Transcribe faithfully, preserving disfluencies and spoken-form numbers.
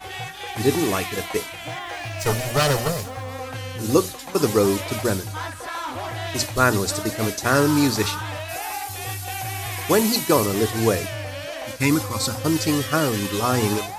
and didn't like it a bit. So he ran away? He looked for the road to Bremen. His plan was to become a town musician. When he'd gone a little way, he came across a hunting hound lying at the